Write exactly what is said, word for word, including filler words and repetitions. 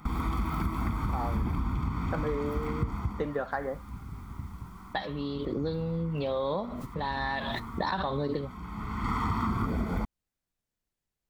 Ờ, sao mày tìm được hay vậy? Tại vì tự dưng nhớ là đã có người từng